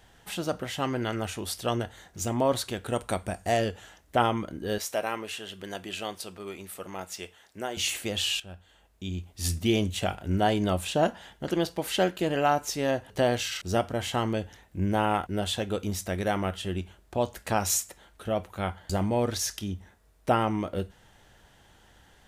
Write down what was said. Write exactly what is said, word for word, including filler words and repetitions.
Zawsze zapraszamy na naszą stronę zamorskie kropka p l. Tam staramy się, żeby na bieżąco były informacje najświeższe i zdjęcia najnowsze. Natomiast po wszelkie relacje też zapraszamy na naszego Instagrama, czyli podcast kropka zamorski. Tam